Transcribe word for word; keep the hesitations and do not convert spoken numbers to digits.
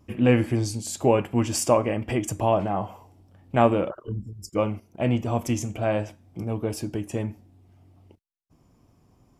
Leverkusen's squad will just start getting picked apart now. Now that Owen's gone, any half decent player, they'll go to a big team.